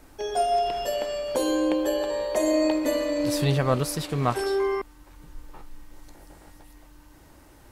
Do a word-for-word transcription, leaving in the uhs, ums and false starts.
Das finde ich aber lustig gemacht.